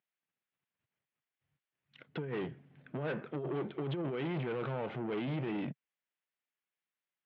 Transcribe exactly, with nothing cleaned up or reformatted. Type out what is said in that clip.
对，我很我我我就唯一觉得高尔夫唯一的